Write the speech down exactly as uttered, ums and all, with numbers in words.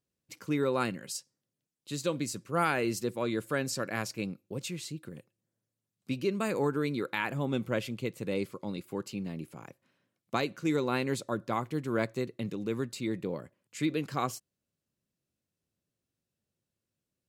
clear aligners. Just don't be surprised if all your friends start asking, what's your secret? Begin by ordering your at-home impression kit today for only fourteen ninety-five. Byte clear aligners are doctor-directed and delivered to your door. Treatment costs